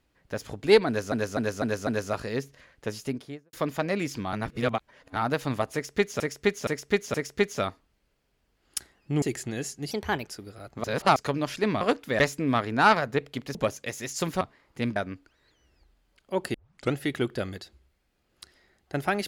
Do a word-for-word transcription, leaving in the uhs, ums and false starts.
Das Problem an der, an, der, an, der, an, der, an der Sache ist, dass ich den Käse von Vanellis Mann habe, wieder bei Gnade von Watzeks Pizza, sechs Pizza, sechs Pizza, sechs Pizza. Nur wichtigsten ist, nicht in Panik zu geraten. Es kommt noch schlimmer. Verrückt werden. Besten Marinara-Dip gibt es was. Es ist zum Ver... dem werden. Okay, dann viel Glück damit. Dann fange ich